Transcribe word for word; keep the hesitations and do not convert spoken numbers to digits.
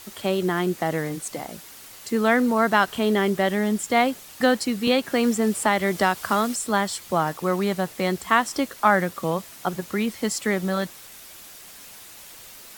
K nine Veterans Day. To learn more about K nine Veterans Day, go to V A claims insider dot com slash blog, where we have a fantastic article of the brief history of military